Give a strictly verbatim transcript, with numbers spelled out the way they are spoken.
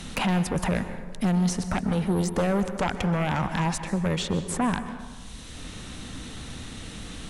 cans with her, and Missus Putney, who was there with Doctor Morrell, asked her where she had sat.